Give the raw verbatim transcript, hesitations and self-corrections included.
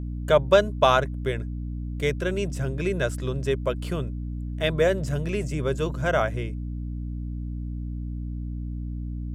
Cubbon park पिणु केतिरनि ई झंगली नसुलनि जे पखियुनि ऐं ॿियनि झंगली जीव जो घरु आहे।